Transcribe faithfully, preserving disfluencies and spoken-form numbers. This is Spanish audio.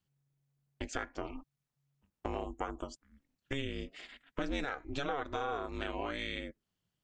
Exacto. ¿Como cuántos? Sí. Pues mira, yo la verdad me voy.